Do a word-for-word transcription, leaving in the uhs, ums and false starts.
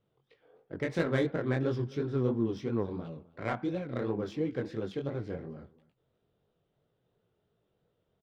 Aquest servei permet les opcions de devolució normal, ràpida, renovació i cancel·lació de reserva.